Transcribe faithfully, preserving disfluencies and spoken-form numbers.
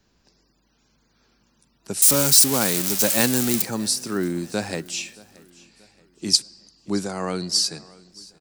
The first way that the enemy comes through the hedge is with our own sin.